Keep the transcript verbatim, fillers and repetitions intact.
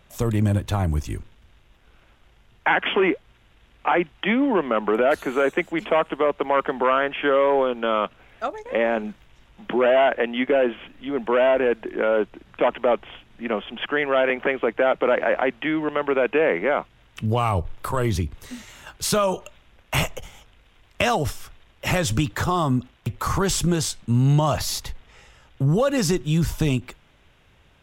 thirty-minute time with you? Actually, I do remember that because I think we talked about the Mark and Brian show, and uh, oh my God. and Brad and you guys, you and Brad had uh, talked about you know some screenwriting, things like that. But I, I, I do remember that day. Yeah. Wow, crazy. So, Elf has become a Christmas must. What is it you think